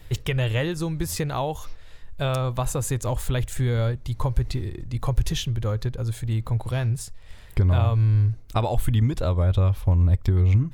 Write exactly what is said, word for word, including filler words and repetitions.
Ich generell so ein bisschen auch, äh, was das jetzt auch vielleicht für die, Competi- die Competition bedeutet, also für die Konkurrenz. Genau. Ähm, aber auch für die Mitarbeiter von Activision.